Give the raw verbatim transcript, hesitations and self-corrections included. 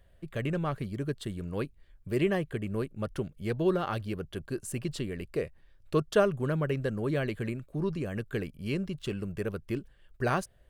கடினமாக இறுகச் செய்யும் நோய், வெறிநாய்க்கடி நோய் மற்றும் எபோலா ஆகியவற்றுக்கு சிகிச்சை அளிக்க, தொற்றால் குணமடைந்த நோயாளிகளின் குருதி அணுக்களை ஏந்திச் செல்லும் திரவத்தில் பிளாஸ்மா.